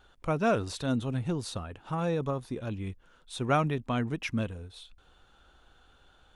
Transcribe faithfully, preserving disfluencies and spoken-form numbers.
Pradelles stands on a hillside high above the Allier, surrounded by rich meadows.